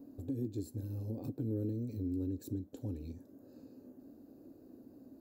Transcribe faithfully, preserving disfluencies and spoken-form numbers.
The page is now up and running in Linux Mint twenty.